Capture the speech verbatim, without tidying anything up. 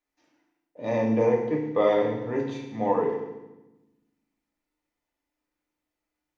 and directed by Rich Moore.